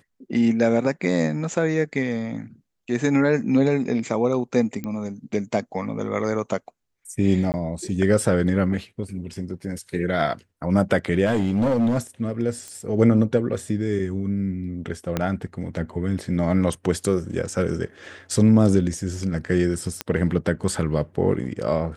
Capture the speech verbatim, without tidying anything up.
Y la verdad que no sabía que, que ese no era, el, no era el, el sabor auténtico, ¿no? Del, del taco, ¿no? Del verdadero taco. Sí, no, si llegas a venir a México, cien por ciento tienes que ir a, a una taquería y no, no, has- no hablas, o bueno, no te hablo así de un restaurante como Taco Bell, sino en los puestos, ya sabes, de, son más deliciosos en la calle, de esos, por ejemplo, tacos al vapor y ah,